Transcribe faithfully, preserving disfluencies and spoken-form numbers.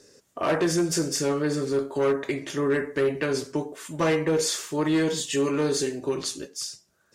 Artisans in service of the court included painters, bookbinders, furriers, jewellers and goldsmiths.